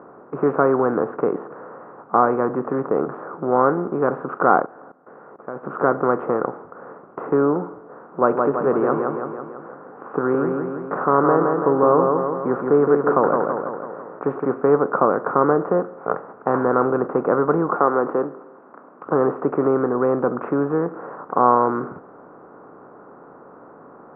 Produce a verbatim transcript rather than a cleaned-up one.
Here's how you win this case. Uh, you gotta do three things. One, you gotta subscribe. You gotta subscribe to my channel. Two, like, like this video. video. Three, comment below your favorite color. Just your favorite color. Comment it, and then I'm gonna take everybody who commented. I'm gonna stick your name in a random chooser. Um.